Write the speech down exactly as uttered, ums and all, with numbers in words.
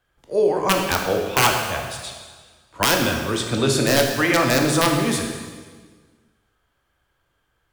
or on Apple Podcasts. Prime members can listen ad-free on Amazon Music.